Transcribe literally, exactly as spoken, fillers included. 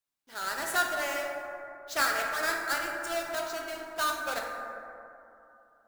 ल्हान आसात रे, शाणेपणान आनी चड लक्ष दिवन काम करात.